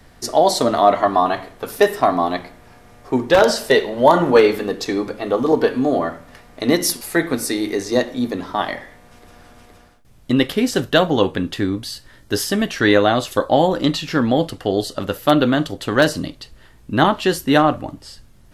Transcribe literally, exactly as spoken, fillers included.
It's also an odd harmonic, the fifth harmonic, who does fit one wave in the tube and a little bit more, and its frequency is yet even higher. In the case of double open tubes, the symmetry allows for all integer multiples of the fundamental to resonate, not just the odd ones.